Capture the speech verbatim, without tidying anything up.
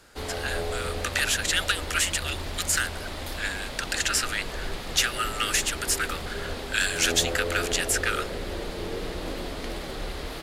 Po pierwsze, chciałem Panią prosić o ocenę dotychczasowej działalności obecnego Rzecznika Praw Dziecka.